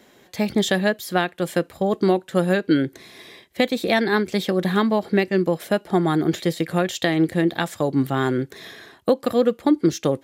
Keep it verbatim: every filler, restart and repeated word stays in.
Technische Hilfswerke für Brotmog zu helfen. Fertig Ehrenamtliche aus Hamburg, Mecklenburg-Vorpommern und Schleswig-Holstein könnt afroben waren. Auch gerade Pumpenstoot